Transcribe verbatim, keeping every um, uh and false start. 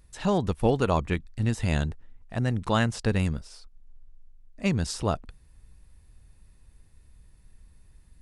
held the folded object in his hand and then glanced at Amos. Amos slept.